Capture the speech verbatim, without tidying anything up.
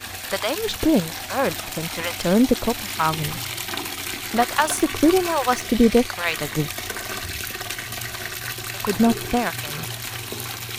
The Danish prince urged him to return to Copenhagen, but as the criminal was to be decorated, he could not spare him.